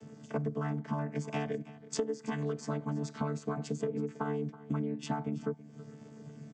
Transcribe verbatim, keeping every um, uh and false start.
But the blind car is added. So this kind of looks like one of those car swatches that you would find when you're shopping for